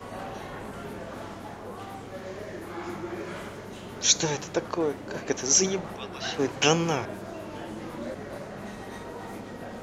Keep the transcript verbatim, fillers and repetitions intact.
Что это такое? Как это заебало? Что это? Да на!